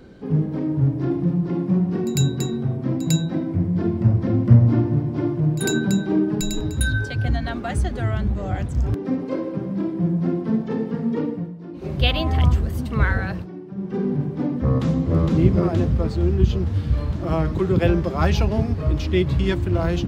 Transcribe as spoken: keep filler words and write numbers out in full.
Taking an ambassador on board. Get in touch with Tamara. Neben einer persönlichen äh, kulturellen Bereicherung entsteht hier vielleicht